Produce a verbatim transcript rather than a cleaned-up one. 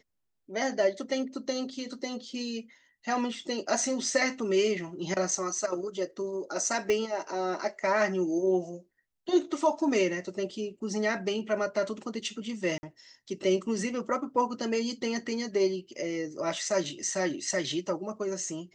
Verdade, tu tem, tu tem que, tu tem que realmente tem, assim, o certo mesmo em relação à saúde é tu assar bem a, a, a carne, o ovo, tudo que tu for comer, né? Tu tem que cozinhar bem para matar tudo quanto é tipo de verme que tem. Inclusive o próprio porco também ele tem a tenha dele, é, eu acho sagi, sagi- sagita, alguma coisa assim.